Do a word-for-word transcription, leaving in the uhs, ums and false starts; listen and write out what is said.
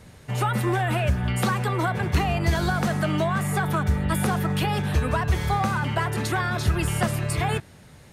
Drop from her head, it's like I'm up in pain, and I love it. The more I suffer, I suffocate. Right before I'm about to drown, she resuscitates.